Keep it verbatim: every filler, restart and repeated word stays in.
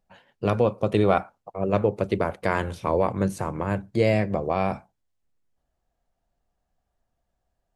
ระบบปฏิบัติเอ่อระบบปฏิบัติการเขาอะมันสามารถแยกแบบว่า